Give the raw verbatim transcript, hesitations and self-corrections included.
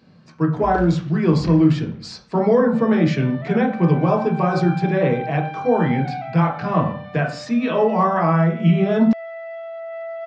requires real solutions. For more information, connect with a wealth advisor today at corient dot com. That's C O R I E N T